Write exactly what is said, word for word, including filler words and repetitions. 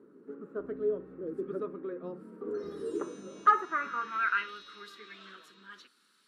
Specifically off. Specifically off. As a fairy godmother, I will of course be bringing lots of magic.